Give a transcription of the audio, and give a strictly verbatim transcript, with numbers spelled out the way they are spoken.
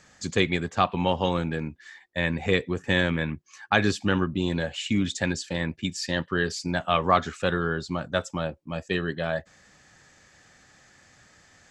to take me to the top of Mulholland and and hit with him. And I just remember being a huge tennis fan. Pete Sampras, uh, Roger Federer is my that's my my favorite guy.